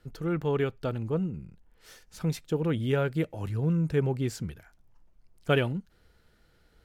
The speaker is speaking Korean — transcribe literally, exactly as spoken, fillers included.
전투를 벌였다는 건 상식적으로 이해하기 어려운 대목이 있습니다. 가령